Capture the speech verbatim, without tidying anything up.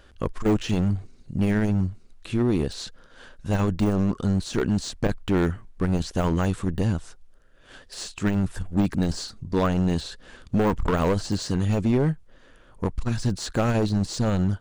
approaching, nearing, curious, thou dim, uncertain spectre, bringest thou life or death? Strength, weakness, blindness, more paralysis and heavier? Or placid skies and sun,